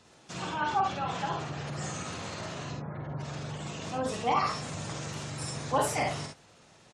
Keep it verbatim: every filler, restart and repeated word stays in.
What was that? What's it?